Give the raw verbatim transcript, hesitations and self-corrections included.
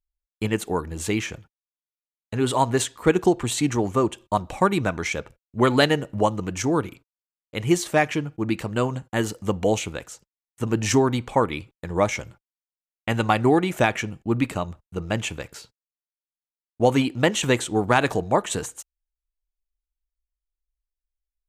in its organization. And it was on this critical procedural vote on party membership where Lenin won the majority, and his faction would become known as the Bolsheviks, the majority party in Russian, and the minority faction would become the Mensheviks. While the Mensheviks were radical Marxists,